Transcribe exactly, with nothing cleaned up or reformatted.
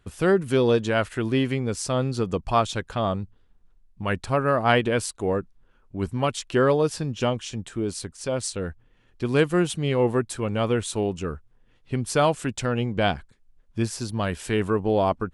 The third village after leaving the sons of the Pasha Khan, my Tatar-eyed escort, with much garrulous injunction to his successor, delivers me over to another soldier, himself returning back. This is my favorable opportunity.